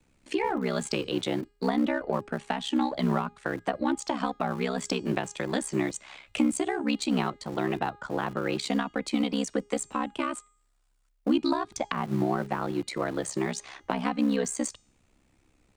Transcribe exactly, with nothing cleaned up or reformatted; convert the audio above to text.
If you're a real estate agent, lender, or professional in Rockford that wants to help our real estate investor listeners, consider reaching out to learn about collaboration opportunities with this podcast. We'd love to add more value to our listeners by having you assist